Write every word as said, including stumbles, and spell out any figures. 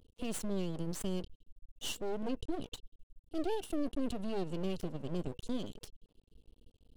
He smiled and said, "Shrewdly put, and yet from the point of view of the native of another planet.